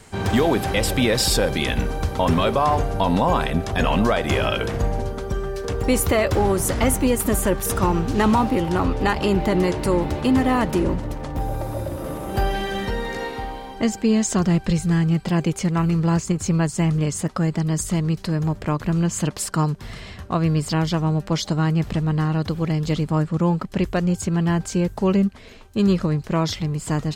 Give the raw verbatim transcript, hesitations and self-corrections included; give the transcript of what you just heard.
You're with S B S Serbian on mobile, online and on radio. Vi ste uz S B S na srpskom, na mobilnom, na internetu i na radiju. S B S odaje priznanje tradicionalnim vlasnicima zemlje sa koje danas emitujemo program na srpskom. Ovim izražavamo poštovanje prema narodu Vurenđer i Vojvurung, pripadnicima nacije Kulin i njihovim prošlim i sadašnjim